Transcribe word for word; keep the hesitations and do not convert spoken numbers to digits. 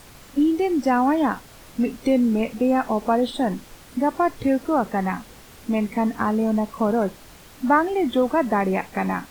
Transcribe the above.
ᱤᱧ ᱨᱮᱱ ᱡᱟᱶᱟᱭᱟᱜ ᱢᱤᱫᱴᱮᱱ ᱢᱮᱫ ᱨᱮᱭᱟᱜ ᱚᱯᱟᱨᱮᱥᱚᱱ ᱜᱟᱯᱟ ᱴᱷᱟᱹᱣᱠᱟᱹ ᱟᱠᱟᱱᱟ, ᱢᱮᱱᱠᱷᱟᱱ ᱟᱞᱮ ᱚᱱᱟ ᱠᱷᱚᱨᱚᱪ ᱵᱟᱝᱞᱮ ᱡᱚᱜᱟᱲ ᱫᱟᱲᱮᱭᱟᱜ ᱠᱟᱱᱟ ᱾